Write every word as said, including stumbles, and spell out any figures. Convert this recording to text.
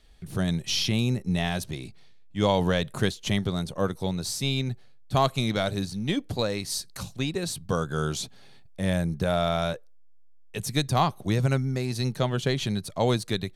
friend Shane Nasby. You all read Chris Chamberlain's article in The Scene talking about his new place, Cletus Burgers, and uh, it's a good talk. We have an amazing conversation. It's always good to